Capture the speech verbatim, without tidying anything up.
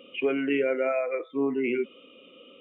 صل على رسوله